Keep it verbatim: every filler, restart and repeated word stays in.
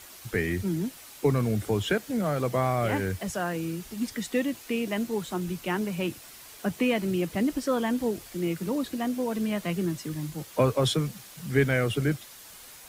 bage. Mm-hmm. Under nogle forudsætninger, eller bare... Ja, øh... altså, øh, vi skal støtte det landbrug, som vi gerne vil have. Og det er det mere plantebaserede landbrug, det mere økologiske landbrug og det mere regenerative landbrug. Og, og så vender jeg jo så lidt